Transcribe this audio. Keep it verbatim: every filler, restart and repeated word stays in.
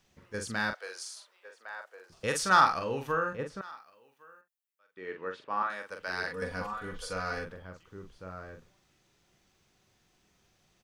This map is, this map is, it's not over. It's not over. Dude, we're spawning at the back. They have coop side. They have coop side.